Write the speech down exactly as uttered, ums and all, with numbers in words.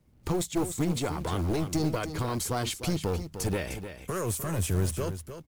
Post your free job on linkedin dot com slash people today. Burroughs Furniture is built